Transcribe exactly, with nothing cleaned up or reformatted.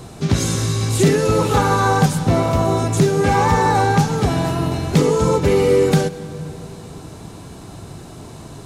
Two hearts born to run. Who'll be